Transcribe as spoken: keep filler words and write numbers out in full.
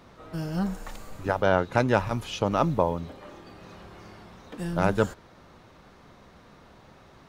Ja. Ja, aber er kann ja Hanf schon anbauen. Ja. Er hat ja